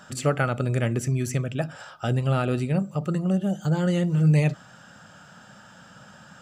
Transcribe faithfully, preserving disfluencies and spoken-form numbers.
സ്ലോട്ടാണ്. അപ്പോൾ നിങ്ങൾക്ക് രണ്ട് സിം യൂസ് ചെയ്യാൻ പറ്റില്ല, അത് നിങ്ങൾ ആലോചിക്കണം. അപ്പോൾ നിങ്ങളൊരു അതാണ് ഞാൻ നേരത്തെ